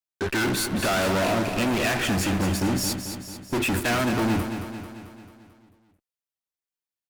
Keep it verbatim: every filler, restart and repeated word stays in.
characters, dialogue, and the action sequences, which you found and believed.